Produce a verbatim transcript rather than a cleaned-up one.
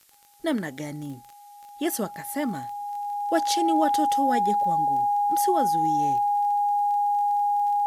Namna gani? Yesu akasema, wacheni watoto waje kwangu, msiwazuie,